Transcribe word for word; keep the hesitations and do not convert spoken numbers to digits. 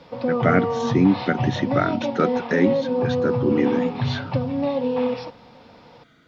A part, cinc participants, tots ells estatunidencs.